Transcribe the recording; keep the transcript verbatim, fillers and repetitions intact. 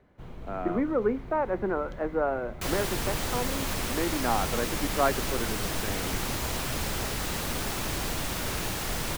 Um, Did we release that as an uh, as a American Sex comedy? Maybe not, but I think we tried to put it in the same.